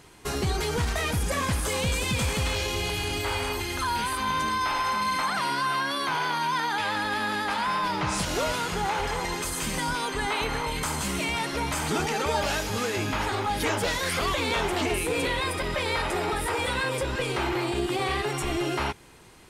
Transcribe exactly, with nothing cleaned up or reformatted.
Just a